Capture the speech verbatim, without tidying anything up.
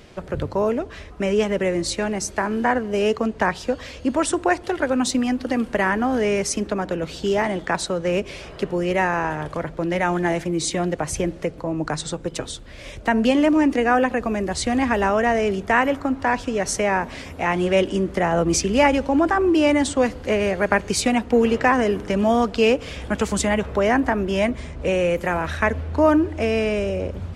Los protocolos, medidas de prevención estándar de contagio y, por supuesto, el reconocimiento temprano de sintomatología en el caso de que pudiera corresponder a una definición de paciente como caso sospechoso. También le hemos entregado las recomendaciones a la hora de evitar el contagio, ya sea a nivel intradomiciliario, como también en sus eh, reparticiones públicas, de, de modo que nuestros funcionarios puedan también eh, trabajar con... Eh,